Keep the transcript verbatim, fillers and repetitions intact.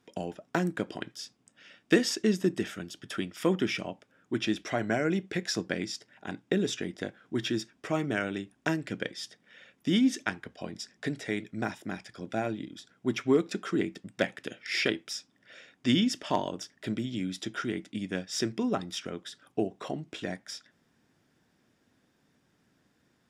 of anchor points. This is the difference between Photoshop, which is primarily pixel-based, and Illustrator, which is primarily anchor-based. These anchor points contain mathematical values, which work to create vector shapes. These paths can be used to create either simple line strokes or complex